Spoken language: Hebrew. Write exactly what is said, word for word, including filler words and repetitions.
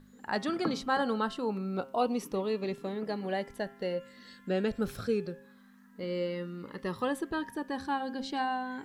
הג'ונגל נשמע לנו משהו מאוד מסתורי, ולפעמים גם אולי קצת באמת מפחיד. אתה יכול לספר קצת איך ההרגשה